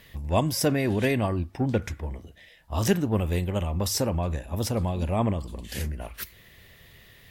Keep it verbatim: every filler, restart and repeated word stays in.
வம்சமே ஒரே நாளில் பூண்டற்று போனது. அதிர்ந்து போன வேங்கடர் அவசரமாக அவசரமாக ராமநாதபுரம் திரும்பினார்.